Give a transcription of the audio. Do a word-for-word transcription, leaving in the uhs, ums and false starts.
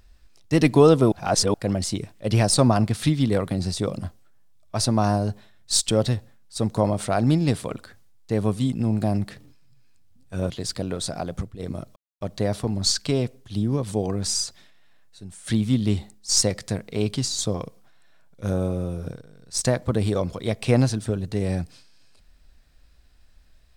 Det er det gode ved, altså, kan man sige, at de har så mange frivillige organisationer, og så meget støtte, som kommer fra almindelige folk. Der hvor vi nogle gange øh, skal løse alle problemer. Og derfor måske bliver vores sådan, frivillige sektor ikke så øh, stærk på det her område. Jeg kender selvfølgelig, det er